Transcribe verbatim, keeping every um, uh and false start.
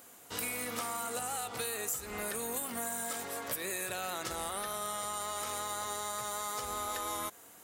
की माला पे सिमरू मैं तेरा नाम।